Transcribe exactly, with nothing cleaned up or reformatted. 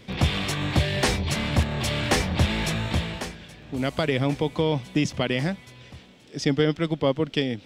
Una pareja un poco dispareja. Siempre me preocupaba porque